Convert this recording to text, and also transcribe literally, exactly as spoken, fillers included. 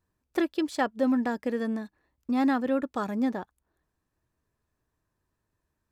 അത്രയ്ക്കും ശബ്ദമുണ്ടാക്കരുതെന്ന് ഞാൻ അവരോട് പറഞ്ഞതാ.